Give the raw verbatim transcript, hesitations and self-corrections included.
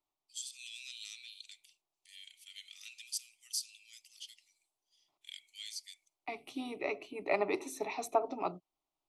خصوصا لو انا اللي اعمل الاكل، بي- فبيبقى عندي مثلا فرصة ان هو يطلع شكله آه، كويس جدا. اكيد اكيد، انا بقيت الصراحه استخدم